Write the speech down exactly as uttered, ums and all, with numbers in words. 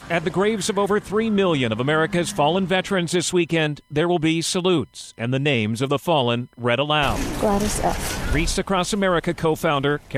At the graves of over three million of America's fallen veterans this weekend, there will be salutes and the names of the fallen read aloud. Gladys F. Reach Across America co-founder